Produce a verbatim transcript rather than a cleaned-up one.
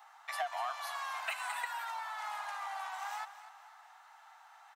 These have arms.